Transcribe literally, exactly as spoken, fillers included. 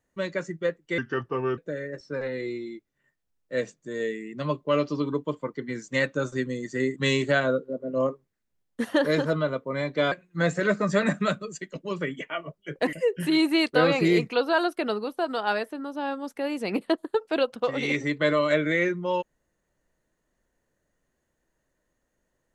Casi que este, y, este, no me acuerdo todos los grupos porque mis nietas y mi, sí, mi hija, la menor, esa me la ponía acá. Me sé las canciones, no sé cómo se llaman. Sí, sí, todo bien. Sí. Incluso a los que nos gustan, no, a veces no sabemos qué dicen, pero todo sí, bien. Sí, sí, pero el ritmo.